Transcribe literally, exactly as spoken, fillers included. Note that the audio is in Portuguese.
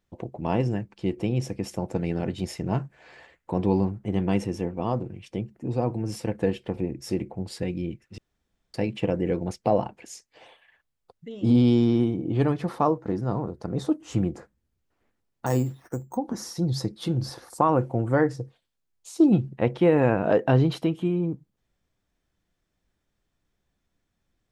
um pouco mais, né? Porque tem essa questão também na hora de ensinar. Quando o aluno ele é mais reservado, a gente tem que usar algumas estratégias para ver se ele consegue, se consegue tirar dele algumas palavras. Sim. E geralmente eu falo para eles, não, eu também sou tímido. Aí fica, como assim você é tímido? Você fala, conversa? Sim, é que a, a a gente tem que